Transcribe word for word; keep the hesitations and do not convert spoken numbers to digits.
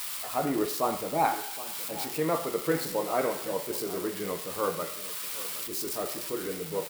how do you respond to that? And she came up with a principle, and I don't know if this is original to her, but this is how she put it in the book.